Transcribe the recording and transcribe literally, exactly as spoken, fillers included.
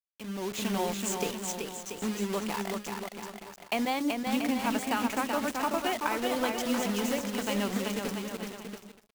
emotional state when you look at it. And then, and then you can have a soundtrack over top of it. I really like to use music because I know music